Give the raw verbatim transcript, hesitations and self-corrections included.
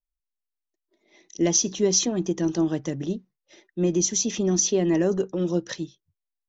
La situation était un temps rétablie, mais des soucis financiers analogues ont repris.